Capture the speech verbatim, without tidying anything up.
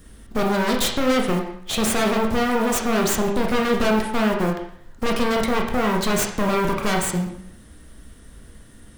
When he reached the river, she saw him pull his horse and eagerly bend forward, looking into a pool just below the crossing.